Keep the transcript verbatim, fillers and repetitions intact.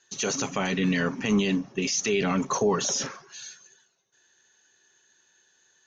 Justified in their opinion, they stayed on course.